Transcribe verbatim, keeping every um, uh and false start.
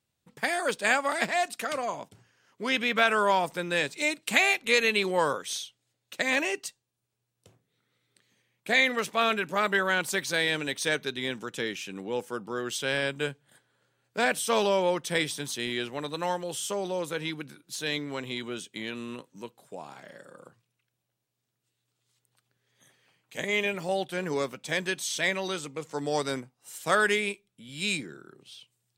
Paris to have our heads cut off. We'd be better off than this. It can't get any worse. Can it? Kane responded probably around six a.m. and accepted the invitation. Wilfred Brew said that solo, O Taste and See, is one of the normal solos that he would sing when he was in the choir. Kane and Holton, who have attended Saint Elizabeth for more than thirty years,